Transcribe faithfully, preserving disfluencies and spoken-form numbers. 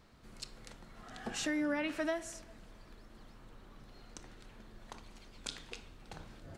You sure you're ready for this?